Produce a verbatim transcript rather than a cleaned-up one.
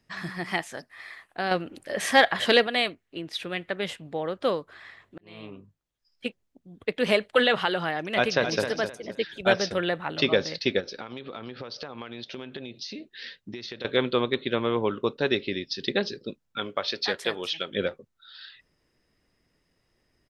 হ্যাঁ স্যার। আম, স্যার আসলে মানে ইনস্ট্রুমেন্টটা বেশ বড় তো, মানে হুম। ঠিক একটু হেল্প করলে ভালো হয়, আমি না ঠিক আচ্ছা আচ্ছা বুঝতে আচ্ছা। পারছি না যে কিভাবে আচ্ছা ধরলে ভালো ঠিক আছে হবে। ঠিক আছে, আমি আমি ফার্স্টে আমার ইনস্ট্রুমেন্টটা নিচ্ছি, দিয়ে সেটাকে আমি তোমাকে কিরকম ভাবে হোল্ড করতে হয় দেখিয়ে দিচ্ছি, ঠিক আছে? তো আমি পাশের আচ্ছা চেয়ারটা আচ্ছা। বসলাম, এ দেখো।